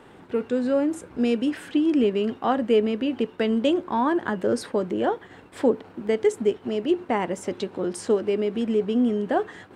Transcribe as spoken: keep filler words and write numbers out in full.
Protozoans may be free living or they may be depending on others for their food. That is, they may be parasitic also. They may be living in the